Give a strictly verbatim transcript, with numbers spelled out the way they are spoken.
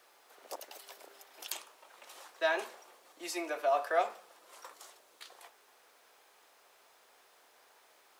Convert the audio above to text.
Then, using the Velcro,